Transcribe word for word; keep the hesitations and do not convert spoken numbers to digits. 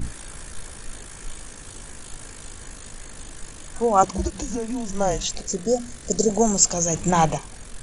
О, откуда ты Зою знаешь, что тебе по-другому сказать надо?